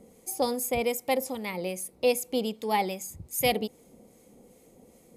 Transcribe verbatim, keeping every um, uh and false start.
Son seres personales, espirituales, servicios.